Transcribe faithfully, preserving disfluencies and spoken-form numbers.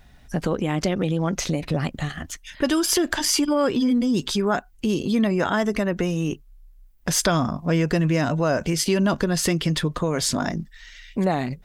I thought, yeah, I don't really want to live like that. But also because you're unique, you are, you know, you're either going to be a star or you're going to be out of work. It's, you're not going to sink into a chorus line. No.